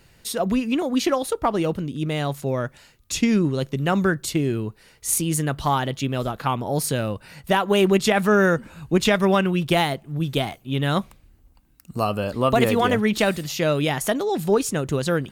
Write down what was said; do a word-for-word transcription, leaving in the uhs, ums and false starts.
So we, you know, we should also probably open the email for two, like the number two, seasonapod at gmail dot com also. That way, whichever whichever one we get, we get, you know? Love it. Love But if you idea. want to reach out to the show, yeah, send a little voice note to us or an